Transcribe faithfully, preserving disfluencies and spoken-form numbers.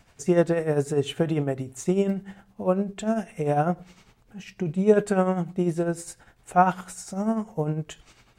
interessierte er sich für die Medizin und er studierte dieses Fachs und